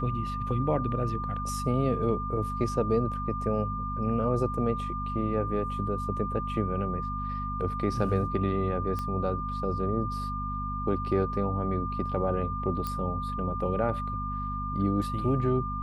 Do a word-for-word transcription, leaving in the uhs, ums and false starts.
depois disso. Ele foi embora do Brasil, cara. Sim, eu, eu fiquei sabendo porque tem um... Não exatamente que havia tido essa tentativa, né? Mas eu fiquei sabendo que ele havia se mudado para os Estados Unidos porque eu tenho um amigo que trabalha em produção cinematográfica e o Sim. estúdio